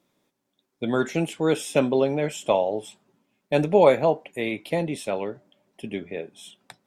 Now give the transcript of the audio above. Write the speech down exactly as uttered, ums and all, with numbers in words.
The merchants were assembling their stalls, and the boy helped a candy-seller to do his.